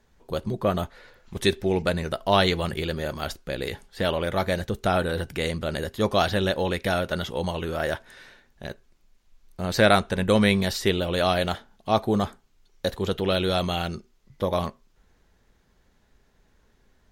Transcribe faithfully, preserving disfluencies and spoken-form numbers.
mukana, mutta sitten Pulbenilta aivan ilmiömäistä peliä. Siellä oli rakennettu täydelliset gameplanit, että jokaiselle oli käytännössä oma lyöjä. Seranttinen Dominguez sille oli aina akuna, että kun se tulee lyömään tokan